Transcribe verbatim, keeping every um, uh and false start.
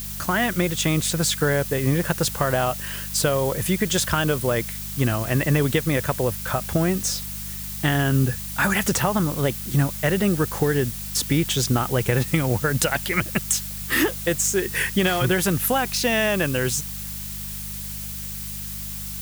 client made a change to the script. They need to cut this part out. So if you could just kind of like, you know, and, and they would give me a couple of cut points, and I would have to tell them, like, you know, editing recorded speech is not like editing a Word document. It's, you know, there's inflection and there's